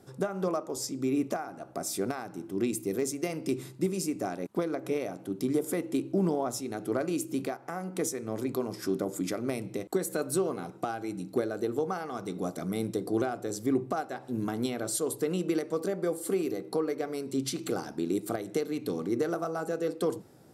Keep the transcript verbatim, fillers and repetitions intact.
dando la possibilità ad appassionati, turisti e residenti di visitare quella che è a tutti gli effetti un'oasi naturalistica, anche se non riconosciuta ufficialmente. Questa zona, al pari di quella del Vomano, adeguatamente curata e sviluppata in maniera sostenibile, potrebbe offrire collegamenti ciclabili fra i territori della vallata del Tordino.